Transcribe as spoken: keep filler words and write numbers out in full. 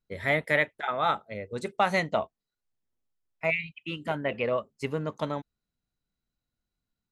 で、ハイキャラクターは、えー、ごじゅっパーセント。流行りに敏感だけど、自分の好み